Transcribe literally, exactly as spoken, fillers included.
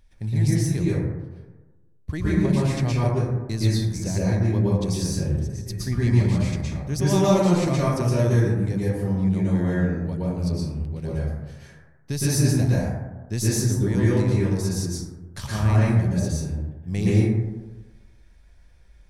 And here's, and here's the deal. deal. Premium, premium mushroom chocolate, chocolate is, is exactly what we just said. It's, it's, it's premium, premium mushroom chocolate. There's, There's a lot of mushroom chocolates out there that you can get from you know where and what knows and whatever. This, this isn't that. This, this is the real deal. This is kind medicine made